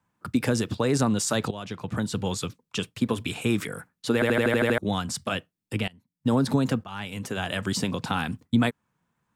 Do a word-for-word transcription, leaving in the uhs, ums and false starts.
because it plays on the psychological principles of just people's behavior. So they're, they're, they're, they're there once, but again, no one's going to buy into that every single time. You might